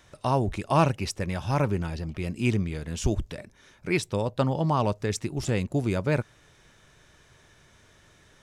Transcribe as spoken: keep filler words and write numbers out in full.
auki arkisten ja harvinaisempien ilmiöiden suhteen. Risto on ottanut oma-aloitteisesti usein kuvia verkkoon.